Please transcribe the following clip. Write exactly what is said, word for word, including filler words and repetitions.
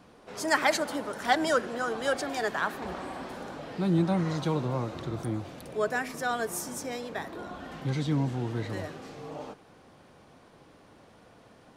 现在还说退不，还没有没有没有正面的答复。那您当时是交了多少这个费用？我当时交了七千一百多。也是金融服务费是吧？对。